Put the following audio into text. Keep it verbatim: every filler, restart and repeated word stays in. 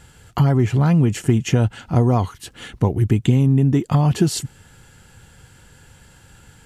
Irish language feature Aracht, but we begin in the artist's